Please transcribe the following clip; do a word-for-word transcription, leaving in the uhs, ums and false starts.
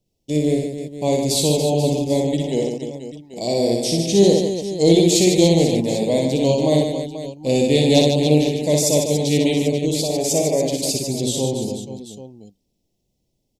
bir faydası olup olmadığını ben bilmiyorum. Ee, çünkü öyle bir şey görmedim yani. Bence normal e, benim yatmadan önce birkaç saat önce yemeğimi yapıyorsam vesaire bence bir sakıncası olmuyor.